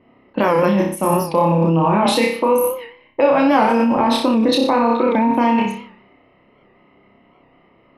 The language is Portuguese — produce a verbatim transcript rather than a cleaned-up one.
Pra, pra redução do estômago, não. Eu achei que fosse. Eu, não, eu acho que eu nunca tinha parado pra pensar nisso.